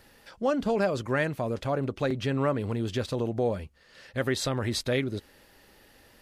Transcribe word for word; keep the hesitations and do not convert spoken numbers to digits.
One told how his grandfather taught him to play gin rummy when he was just a little boy. Every summer he stayed with his